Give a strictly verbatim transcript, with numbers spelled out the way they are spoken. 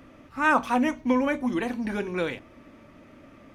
ห้าพันนี่มึงรู้ไหมกูอยู่ได้ทั้งเดือนนึงเลย